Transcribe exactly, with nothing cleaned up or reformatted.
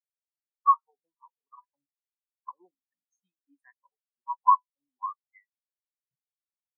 發佈公投好大風，九龍城獅子石道好多白風橫嘅。